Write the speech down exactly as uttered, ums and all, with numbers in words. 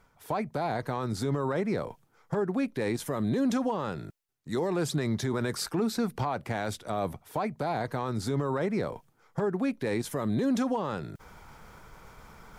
Fight Back on Zoomer Radio. Heard weekdays from noon to one. You're listening to an exclusive podcast of Fight Back on Zoomer Radio. Heard weekdays from noon to one.